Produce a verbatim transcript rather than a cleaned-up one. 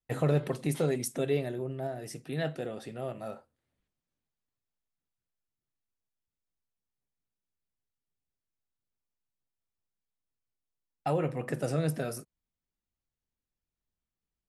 Mejor deportista de la historia en alguna disciplina, pero si no, nada. Ah, bueno, porque estas son estas.